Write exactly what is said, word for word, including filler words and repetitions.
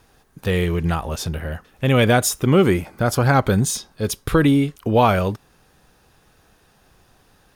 they would not listen to her. Anyway, that's the movie. That's what happens. It's pretty wild.